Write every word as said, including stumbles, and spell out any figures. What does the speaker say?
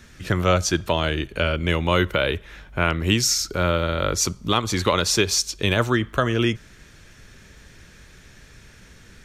converted by uh, Neal Maupay. Um, he's uh, so Lamptey's got an assist in every Premier League